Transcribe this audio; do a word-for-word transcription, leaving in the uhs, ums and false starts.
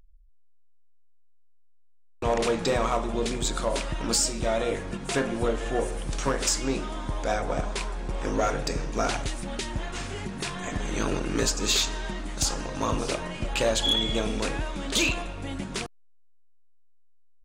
All the way down Hollywood Music Hall. I'ma see y'all there. February fourth. Prince, me, Bow Wow, and Rotterdam live. Hey man, you don't wanna miss this shit. That's on my mama though. Cash Money, Young Money. Yeah!